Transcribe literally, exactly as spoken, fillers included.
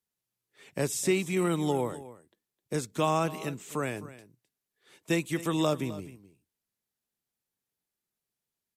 as Savior and Lord, as God and friend. Thank you for loving me.